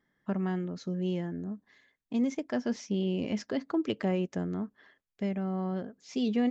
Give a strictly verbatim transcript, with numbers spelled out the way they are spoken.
formando su vida, ¿no? En ese caso sí, es, es complicadito, ¿no? Pero sí, yo